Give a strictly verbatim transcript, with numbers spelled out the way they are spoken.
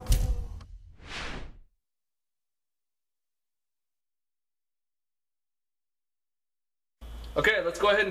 Okay, let's go ahead and